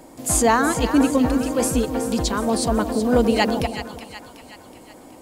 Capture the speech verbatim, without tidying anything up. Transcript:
E quindi con tutti questi, diciamo, insomma, cumulo di radicali